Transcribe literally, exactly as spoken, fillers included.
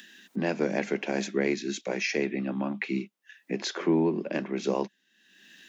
Never advertise razors by shaving a monkey. It's cruel and results